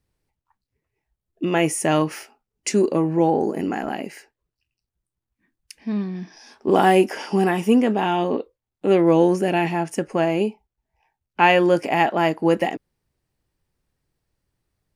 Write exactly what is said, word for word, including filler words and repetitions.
myself to a role in my life. Hmm. Like when I think about the roles that I have to play, I look at like what that